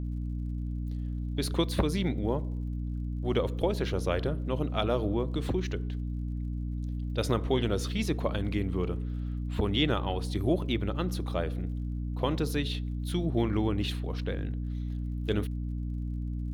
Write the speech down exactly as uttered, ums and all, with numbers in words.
Bis kurz vor sieben Uhr wurde auf preußischer Seite noch in aller Ruhe gefrühstückt. Dass Napoleon das Risiko eingehen würde, von Jena aus die Hochebene anzugreifen, konnte sich zu Hohenlohe nicht vorstellen. Denn im